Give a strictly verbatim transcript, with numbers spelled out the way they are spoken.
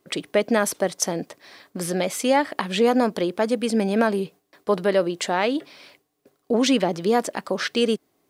pätnásť percent v zmesiach a v žiadnom prípade by sme nemali podbeľový čaj užívať viac ako štyri